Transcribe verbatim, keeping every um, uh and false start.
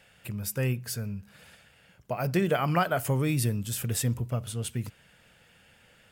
making mistakes, and but I do that. I'm like that for a reason, just for the simple purpose of speaking.